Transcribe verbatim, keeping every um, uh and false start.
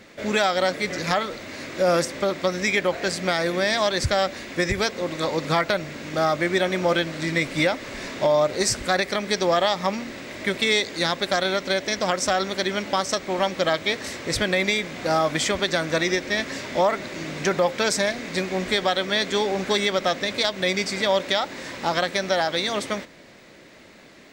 पूरे आगरा की हर पद्धति के डॉक्टर्स में आए हुए हैं और इसका विधिवत उद्घाटन बेबी रानी मौर्य जी ने किया। और इस कार्यक्रम के द्वारा हम क्योंकि यहाँ पे कार्यरत रहते हैं तो हर साल में करीबन पाँच सात प्रोग्राम करा के इसमें नई नई विषयों पे जानकारी देते हैं और जो डॉक्टर्स हैं जिन उनके बारे में जो उनको ये बताते हैं कि अब नई नई चीज़ें और क्या आगरा के अंदर आ गई हैं और उसमें